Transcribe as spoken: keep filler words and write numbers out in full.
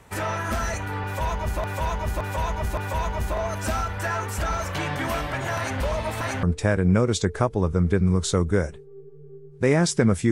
From Ted and noticed a couple of them didn't look so good. They asked them a few